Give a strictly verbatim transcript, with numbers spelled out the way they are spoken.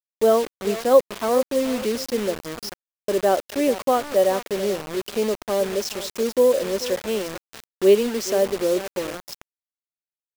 Well, we felt powerfully reduced in numbers, but about three o'clock that afternoon we came upon Mister Struble and Mister Hayne waiting beside the road for us.